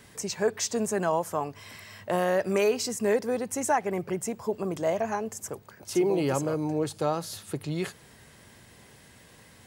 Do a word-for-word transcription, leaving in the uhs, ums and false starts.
Es ist höchstens ein Anfang. Äh, mehr ist es nicht, würden Sie sagen. Im Prinzip kommt man mit leeren Händen zurück. Ziemlich, ja, man muss das vergleichen.